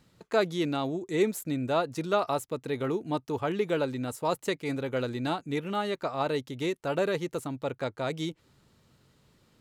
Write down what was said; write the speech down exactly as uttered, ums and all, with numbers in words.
ಅದಕ್ಕಾಗಿಯೇ ನಾವು ಏಮ್ಸ್ ನಿಂದ ಜಿಲ್ಲಾ ಆಸ್ಪತ್ರೆಗಳು ಮತ್ತು ಹಳ್ಳಿಗಳಲ್ಲಿನ ಸ್ವಾಸ್ಥ್ಯ ಕೇಂದ್ರಗಳಲ್ಲಿನ ನಿರ್ಣಾಯಕ ಆರೈಕೆಗೆ ತಡೆರಹಿತ ಸಂಪರ್ಕಕ್ಕಾಗಿ